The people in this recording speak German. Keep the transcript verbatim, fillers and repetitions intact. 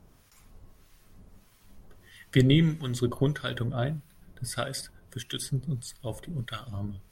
Wir nehmen unsere Grundhaltung ein, das heißt, wir stützen uns auf die Unterarme.